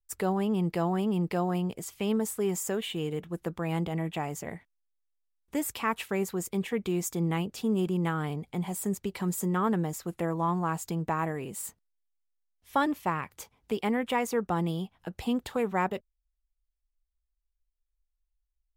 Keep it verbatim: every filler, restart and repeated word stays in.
Going and going and going is famously associated with the brand Energizer. This catchphrase was introduced in nineteen eighty-nine and has since become synonymous with their long-lasting batteries. Fun fact, the Energizer Bunny, a pink toy rabbit